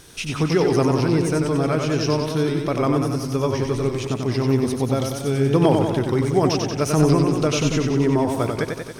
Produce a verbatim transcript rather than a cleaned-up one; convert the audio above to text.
Jeśli chodzi o zamrożenie cen, to na razie rząd i parlament zdecydował się to zrobić na poziomie gospodarstw domowych, tylko i wyłącznie. Dla samorządów w dalszym ciągu nie ma oferty.